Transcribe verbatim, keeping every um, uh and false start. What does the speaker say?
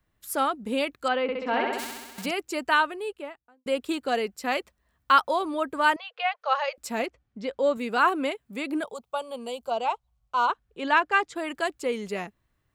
सँ भेंट करैत छथि जे चेतावनीकेँ अनदेखी करैत छथि आ ओ मोटवानीकेँ कहैत छथि जे ओ विवाहमे विघ्न उत्पन्न नहि करय आ इलाका छोड़ि कऽ चलि जाय।